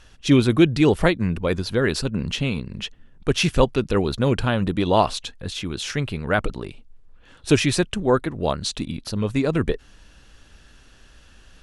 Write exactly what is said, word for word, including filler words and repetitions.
She was a good deal frightened by this very sudden change, but she felt that there was no time to be lost, as she was shrinking rapidly. So she set to work at once to eat some of the other bits.